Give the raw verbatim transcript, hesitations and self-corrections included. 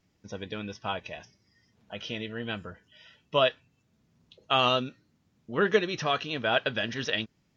since I've been doing this podcast. I can't even remember. But um, we're going to be talking about Avengers Endgame